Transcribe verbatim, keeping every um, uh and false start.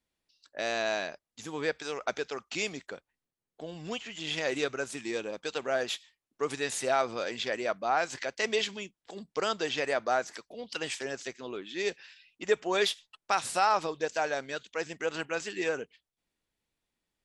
é, desenvolver a, petro, a petroquímica com muito de engenharia brasileira. A Petrobras providenciava a engenharia básica, até mesmo comprando a engenharia básica com transferência de tecnologia, e depois passava o detalhamento para as empresas brasileiras.